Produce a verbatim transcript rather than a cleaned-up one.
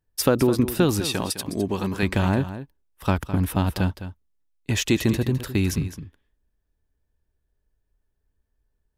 Zwei Dosen Pfirsiche aus dem oberen Regal?« fragt mein Vater. Er steht hinter dem Tresen.